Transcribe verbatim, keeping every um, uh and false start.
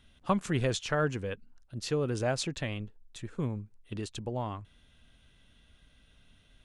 Humphrey has charge of it until it is ascertained to whom it is to belong.